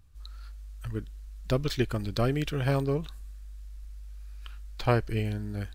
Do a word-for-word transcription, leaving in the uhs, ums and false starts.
I would double click on the diameter handle, type in